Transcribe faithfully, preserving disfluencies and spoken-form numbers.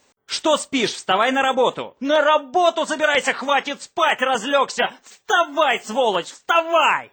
Что спишь? Вставай на работу! На работу собирайся, хватит спать, разлегся! Вставай, сволочь, вставай!